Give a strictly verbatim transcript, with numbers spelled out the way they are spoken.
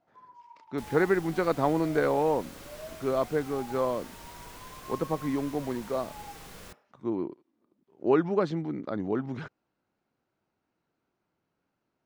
그 별의별 문자가 다 오는데요. 그 앞에 그 저 워터파크 이용권 보니까 그 월부 가신 분 아니 월부